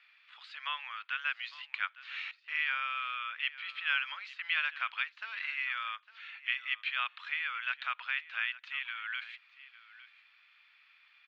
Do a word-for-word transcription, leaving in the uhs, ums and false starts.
forcément euh, dans la musique. Et, euh, et puis finalement, il s'est mis à la cabrette. Et, euh, et, et puis après, euh, la cabrette a été le, le